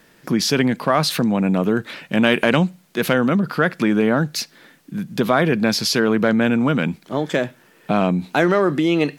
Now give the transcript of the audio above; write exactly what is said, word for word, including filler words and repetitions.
sitting across from one another. And I, I don't, if I remember correctly, they aren't divided necessarily by men and women. Okay. Um, I remember being in